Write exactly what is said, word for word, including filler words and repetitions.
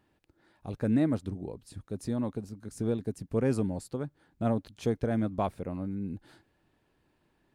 Ali kad nemaš drugu opciju, kad si ono, kad, kad se veli, kad si porezao mostove, naravno čovjek treba imati buffer, ono,